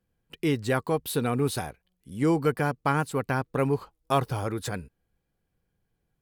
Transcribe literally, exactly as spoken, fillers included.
ए ज्याकोब्सनअनुसार योगका पाँचवटा प्रमुख अर्थहरू छन्।